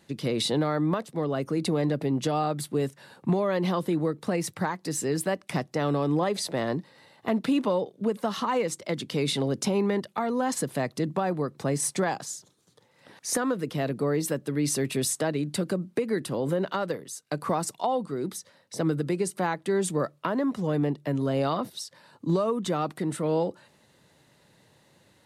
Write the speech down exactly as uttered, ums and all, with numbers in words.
education are much more likely to end up in jobs with more unhealthy workplace practices that cut down on lifespan, and people with the highest educational attainment are less affected by workplace stress. Some of the categories that the researchers studied took a bigger toll than others. Across all groups, some of the biggest factors were unemployment and layoffs, low job control,